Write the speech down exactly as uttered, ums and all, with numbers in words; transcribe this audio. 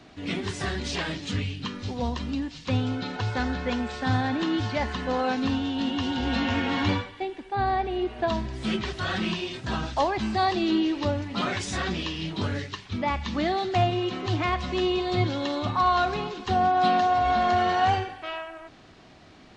in the sunshine tree. Won't you think of something sunny just for me? Think of funny thoughts, think of funny thoughts, or a sunny word, or a sunny word that will make me happy, little orange bird.